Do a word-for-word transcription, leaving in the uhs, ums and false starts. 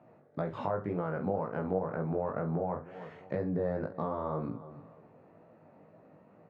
like harping on it more and more and more and more. And then um,